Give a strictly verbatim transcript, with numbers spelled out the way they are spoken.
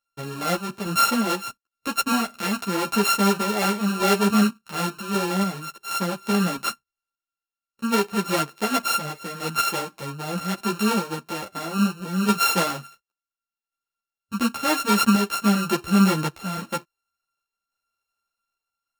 and never themselves, it's more accurate to say they are in love with an ideal end, self-image. They project that self-image so they won't have to deal with their own wounded self. Because this makes them dependent upon